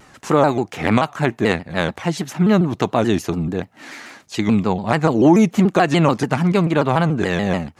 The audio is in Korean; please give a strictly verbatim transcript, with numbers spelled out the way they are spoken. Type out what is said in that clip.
프로야구 개막할 때 팔십삼 년부터 빠져 있었는데 지금도 하여튼 오 위 팀까지는 어쨌든 한 경기라도 하는데